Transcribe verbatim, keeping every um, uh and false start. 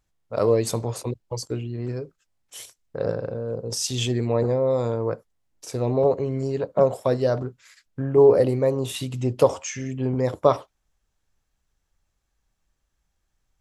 Bah ouais, cent pour cent de France que je vivais. Euh, si j'ai les moyens, euh, ouais. C'est vraiment une île incroyable. L'eau, elle est magnifique, des tortues de mer partout.